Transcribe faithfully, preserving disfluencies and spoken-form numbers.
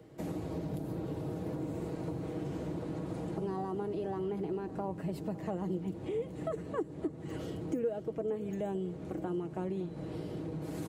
Pengalaman hilang nih nek Makau guys, bakalan nih. Dulu aku pernah hilang pertama kali